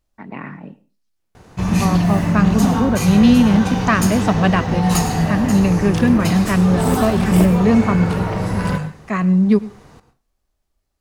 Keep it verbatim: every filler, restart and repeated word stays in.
ได้พอพอฟังคุณหมอพูดแบบนี้นี่เนี่ยคิดตามได้สองระดับเลยนะทั้งอันหนึ่งคือเคลื่อนไหวทางการเมืองแล้วก็อีกอันหนึ่งเรื่องความการอยู่